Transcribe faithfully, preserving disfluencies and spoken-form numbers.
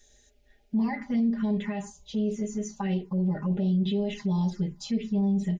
Mark then contrasts Jesus' fight over obeying Jewish laws with two healings of